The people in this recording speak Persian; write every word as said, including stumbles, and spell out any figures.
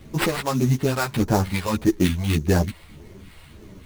او فرماندهی کرد تا تحقیقات علمی دقیق